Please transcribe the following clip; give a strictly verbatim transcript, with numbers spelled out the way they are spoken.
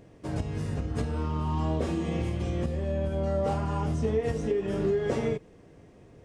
I'll be here, I tasted it.